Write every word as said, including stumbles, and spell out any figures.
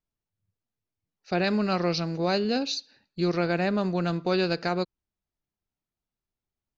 Farem un arròs amb guatlles i ho regarem amb una ampolla de cava.